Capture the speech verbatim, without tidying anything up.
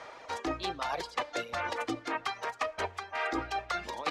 I marciate.